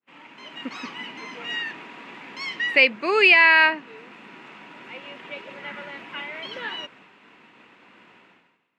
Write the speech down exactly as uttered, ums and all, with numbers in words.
Say booyah! Are you Jacob the Neverland Pirate? No.